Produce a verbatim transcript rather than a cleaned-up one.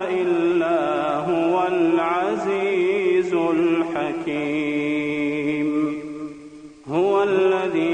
إلا هو العزيز الحكيم. هو الذي